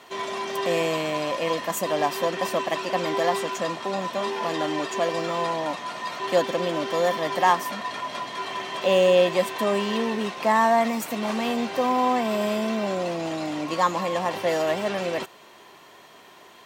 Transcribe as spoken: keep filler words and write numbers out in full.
Eh, el cacerolazo empezó prácticamente a las ocho en punto, cuando mucho alguno que otro minuto de retraso. Eh, yo estoy ubicada en este momento en, digamos, en los alrededores de la universidad.